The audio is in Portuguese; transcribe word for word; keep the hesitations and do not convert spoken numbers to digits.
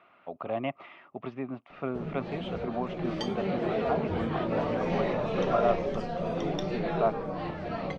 A Ucrânia, o presidente francês afirmou hoje que os líderes internacionais estão preparados para o ataque